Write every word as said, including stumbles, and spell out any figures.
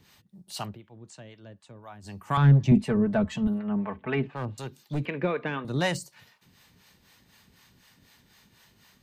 some people would say it led to a rise in crime due to a reduction in the number of police officers. We can go down the list.